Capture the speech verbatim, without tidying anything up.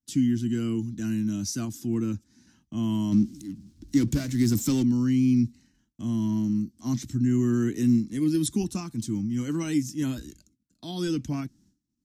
two years ago down in uh, South Florida. Um, you know, Patrick is a fellow Marine, um, entrepreneur, and it was it was cool talking to him. You know, everybody's, you know, all the other podcasts.